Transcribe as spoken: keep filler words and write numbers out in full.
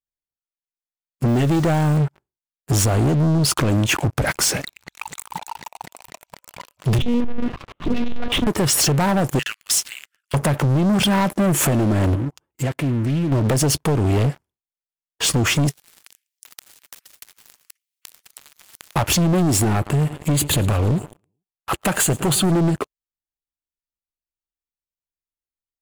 nevydá za jednu skleničku praxe. Když začnete vstřebávat vědomosti o tak mimořádném fenoménu, jakým víno bezesporu je, sluší a příjmení znáte i z přebalu, a tak se posuneme k